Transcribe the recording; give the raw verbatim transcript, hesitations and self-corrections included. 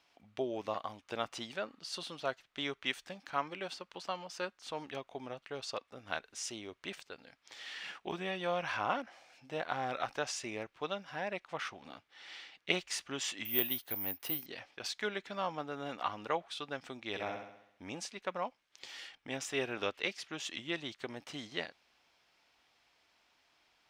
båda alternativen. Så som sagt, B-uppgiften kan vi lösa på samma sätt som jag kommer att lösa den här C-uppgiften nu. Och det jag gör här, det är att jag ser på den här ekvationen. X plus y är lika med tio. Jag skulle kunna använda den andra också, den fungerar minst lika bra. Men jag ser då att x plus y är lika med tio.